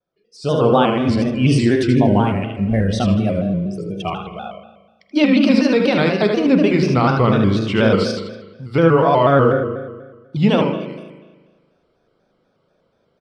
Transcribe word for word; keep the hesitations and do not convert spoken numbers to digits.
silver linings and easier to malign it compared to some of the other things that we've talked about. Yeah, because, and again, I, I think the biggest knock on it is just there are, you know,